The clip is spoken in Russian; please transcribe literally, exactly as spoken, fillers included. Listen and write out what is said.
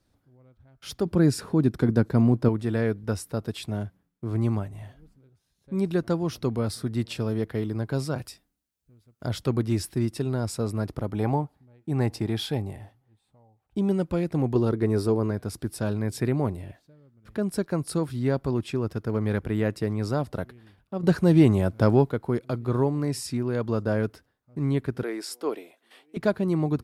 Что происходит, когда кому-то уделяют достаточно внимания? Не для того, чтобы осудить человека или наказать, а чтобы действительно осознать проблему и найти решение. Именно поэтому была организована эта специальная церемония. В конце концов, я получил от этого мероприятия не завтрак, а вдохновение от того, какой огромной силой обладают некоторые истории, и как они могут